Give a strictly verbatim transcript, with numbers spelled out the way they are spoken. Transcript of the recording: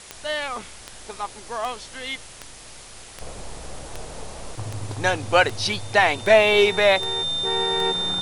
there, cause I'm from Grove Street. Nothing but a cheap thing, baby.